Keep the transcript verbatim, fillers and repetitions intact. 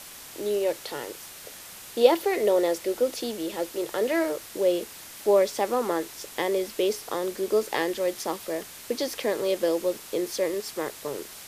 New York Times. The effort known as Google T V has been underway for several months and is based on Google's Android software, which is currently available in certain smartphones.